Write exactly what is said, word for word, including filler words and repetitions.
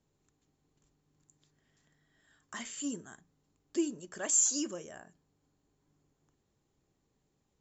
афина ты некрасивая